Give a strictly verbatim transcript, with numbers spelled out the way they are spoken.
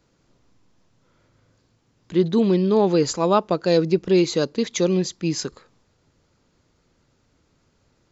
придумай новые слова пока я в депрессию а ты в черный список